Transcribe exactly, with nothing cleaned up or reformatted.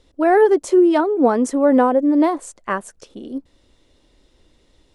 "Where are the two young ones who are not in the nest?" asked he.